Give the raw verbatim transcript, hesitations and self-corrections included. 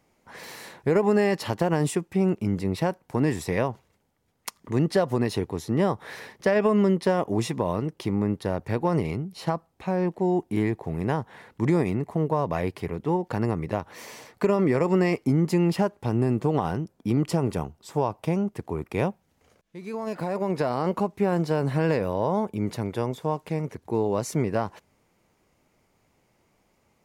여러분의 자잘한 쇼핑 인증샷 보내주세요. 문자 보내실 곳은요, 짧은 문자 오십 원, 긴 문자 백 원인 샵 팔구일공이나 무료인 콩과 마이키로도 가능합니다. 그럼 여러분의 인증샷 받는 동안 임창정 소확행 듣고 올게요. 이기광의 가요광장 커피 한잔 할래요? 임창정 소확행 듣고 왔습니다.